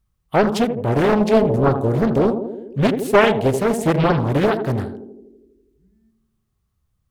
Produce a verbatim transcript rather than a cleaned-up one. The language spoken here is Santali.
ᱟᱢ ᱪᱮᱫ ᱵᱟᱲᱟᱭᱟᱢ ᱡᱮ ᱱᱚᱣᱟ ᱜᱚᱲᱦᱚᱱ ᱫᱚ ᱢᱤᱫ ᱥᱟᱭ ᱜᱮᱥᱟᱭ ᱥᱮᱨᱢᱟ ᱢᱟᱨᱮᱭᱟᱜ ᱠᱟᱱᱟ?